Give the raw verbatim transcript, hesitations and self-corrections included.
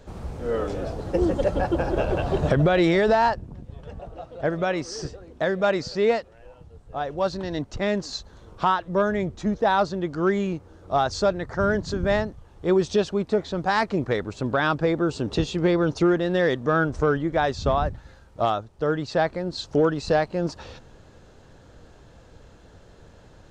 Everybody hear that? Everybody, everybody see it? Uh, it wasn't an intense, hot, burning two thousand degree uh, sudden occurrence event. It was just, we took some packing paper, some brown paper, some tissue paper, and threw it in there. It burned for, you guys saw it, uh, thirty seconds, forty seconds.